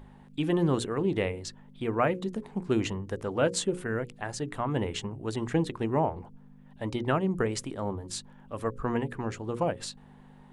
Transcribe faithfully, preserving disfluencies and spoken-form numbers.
Even in those early days, he arrived at the conclusion that the lead sulfuric acid combination was intrinsically wrong, and did not embrace the elements of a permanent commercial device.